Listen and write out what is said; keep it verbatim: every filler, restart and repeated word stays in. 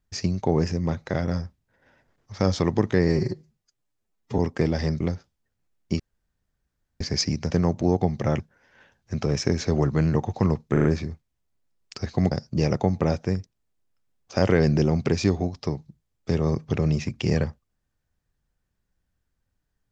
cinco veces más cara. O sea, solo porque, porque la gente las y necesita, este no pudo comprar. Entonces se, se vuelven locos con los precios. Entonces como que ya la compraste, o sea, revendela a un precio justo, pero, pero ni siquiera.